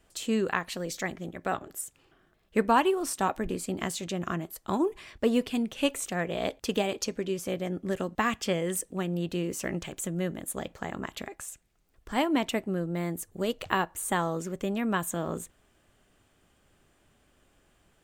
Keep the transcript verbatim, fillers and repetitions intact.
to actually strengthen your bones. Your body will stop producing estrogen on its own, but you can kickstart it to get it to produce it in little batches when you do certain types of movements like plyometrics. Plyometric movements wake up cells within your muscles